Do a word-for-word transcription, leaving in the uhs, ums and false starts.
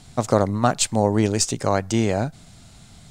I've got a much more realistic idea